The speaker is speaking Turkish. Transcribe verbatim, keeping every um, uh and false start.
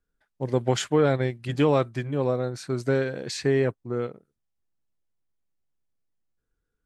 Orada boş boş yani gidiyorlar dinliyorlar hani sözde şey yapılıyor.